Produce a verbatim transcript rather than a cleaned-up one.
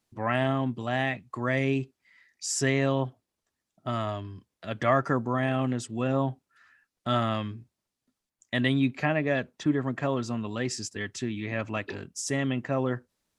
brown, black, gray, sail, um, a darker brown as well. Um, and then you kind of got two different colors on the laces there too. You have like a salmon color